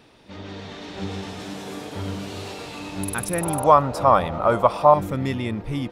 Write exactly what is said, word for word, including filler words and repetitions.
At any one time, over half a million people